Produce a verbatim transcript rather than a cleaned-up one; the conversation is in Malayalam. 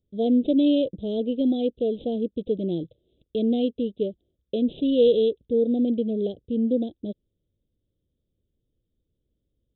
വഞ്ചനയെ ഭാഗികമായി പ്രോത്സാഹിപ്പിച്ചതിനാൽ N I tick N C A A ടൂർണമെന്റിനുള്ള പിന്തുണ